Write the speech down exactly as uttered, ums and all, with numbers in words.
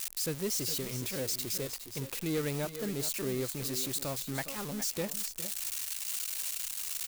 So this is your interest, he said, in clearing up the mystery of Missus Eustace Macallan's death?